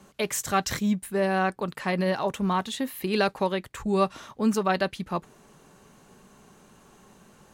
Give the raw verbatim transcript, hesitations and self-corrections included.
extra Triebwerk und keine automatische Fehlerkorrektur und so weiter. Pipapo.